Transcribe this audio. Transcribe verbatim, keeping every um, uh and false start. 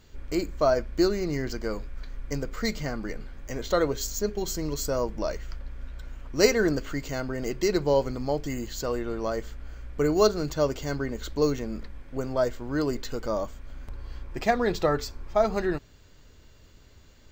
eight point five billion years ago in the Precambrian, and it started with simple single-celled life. Later in the Precambrian, it did evolve into multicellular life, but it wasn't until the Cambrian explosion when life really took off. The Cambrian starts five hundred